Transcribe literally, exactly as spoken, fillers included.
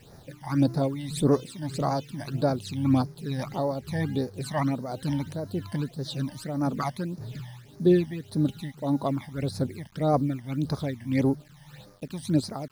عمتاوي سرع سنسرعات معدال سلمات عواتد عشرين أربعة لكاتيت كلتشن عشرين أربعة ببيت تمرتي قوانقا محبر السب إرتراب ملبرن تخايد نيرو اتو سنسرعات